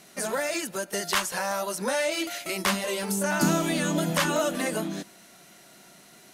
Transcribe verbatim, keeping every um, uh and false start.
Raised, but that's just how I was made. And daddy, I'm sorry, I'm a dog nigga.